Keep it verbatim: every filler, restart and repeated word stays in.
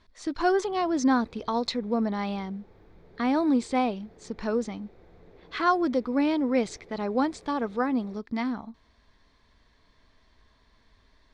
Supposing I was not the altered woman I am, I only say, supposing, how would the grand risk that I once thought of running look now?